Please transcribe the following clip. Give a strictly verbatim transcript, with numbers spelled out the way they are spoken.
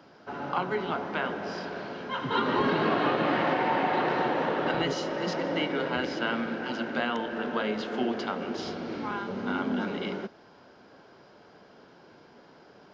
I really like bells. And this this cathedral has um, has a bell that weighs four tons, Wow. um, and it